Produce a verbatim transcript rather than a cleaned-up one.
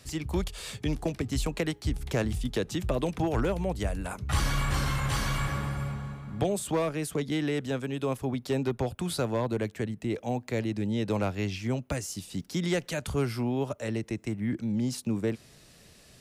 Seal Cook, une compétition qualificative pardon, pour l'heure mondiale. Bonsoir et soyez les bienvenus dans Info Week-end pour tout savoir de l'actualité en Calédonie et dans la région Pacifique. Il y a quatre jours, elle était élue Miss Nouvelle